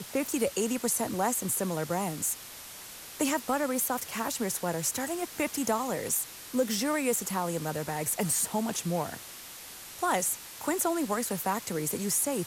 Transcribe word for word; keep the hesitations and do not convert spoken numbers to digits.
fifty to eighty percent less than similar brands. They have buttery soft cashmere sweaters starting at fifty dollars, luxurious Italian leather bags, and so much more. Plus, Quince only works with factories that use safe,